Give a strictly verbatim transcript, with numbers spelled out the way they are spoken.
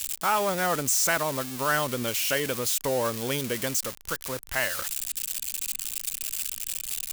I went out and sat on the ground in the shade of the store and leaned against a prickly pear.